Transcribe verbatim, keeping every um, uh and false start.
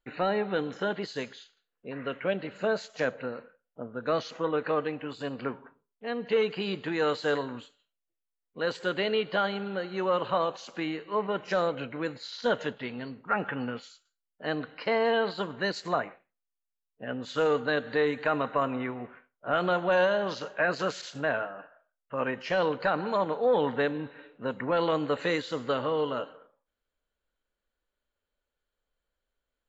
five and thirty-six in the twenty-first chapter of the Gospel according to Saint Luke. And take heed to yourselves, lest at any time your hearts be overcharged with surfeiting and drunkenness and cares of this life, and so that day come upon you unawares as a snare, for it shall come on all them that dwell on the face of the whole earth.